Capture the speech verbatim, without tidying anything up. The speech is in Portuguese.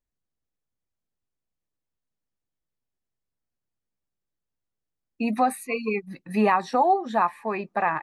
E você vi- viajou? Já foi para